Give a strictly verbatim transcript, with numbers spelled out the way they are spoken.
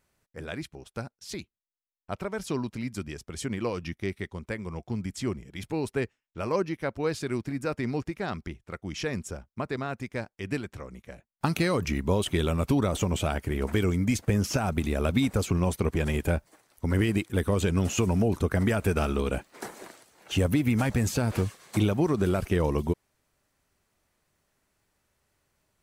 E la risposta sì. Attraverso l'utilizzo di espressioni logiche che contengono condizioni e risposte, la logica può essere utilizzata in molti campi, tra cui scienza, matematica ed elettronica. Anche oggi i boschi e la natura sono sacri, ovvero indispensabili alla vita sul nostro pianeta. Come vedi, le cose non sono molto cambiate da allora. Ci avevi mai pensato? Il lavoro dell'archeologo